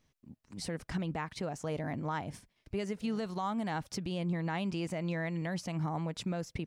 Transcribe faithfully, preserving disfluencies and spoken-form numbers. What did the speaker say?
sort of coming back to us later in life. Because if you live long enough to be in your nineties and you're in a nursing home, which most people